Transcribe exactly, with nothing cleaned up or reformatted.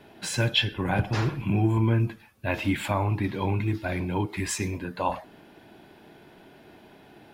such a gradual movement that he found it only by noticing the dot.